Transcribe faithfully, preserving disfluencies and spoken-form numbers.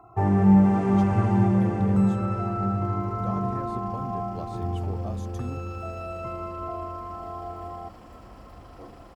God has abundant blessings for us too.